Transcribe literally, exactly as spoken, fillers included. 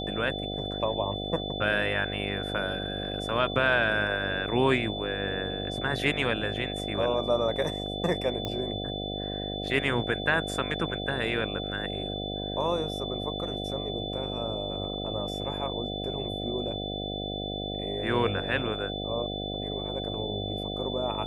دلوقتي. طبعا. فيعني فسواء بقى روي واسمها جيني ولا جينسي ولا اه لا لا كان- كانت جيني. جيني، وبنتها انت سميته بنتها ايه ولا ابنها ايه؟ اه يسا بنفكر تسمي بنتها. انا الصراحة قلت لهم فيولا. فيولا، حلو إيه، ده. اه أمير وهالة كانوا بيفكروا بقى